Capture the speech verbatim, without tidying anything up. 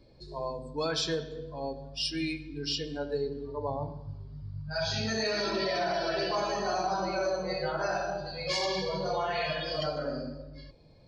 of worship of Sri Nrsimhadev Bhagavan.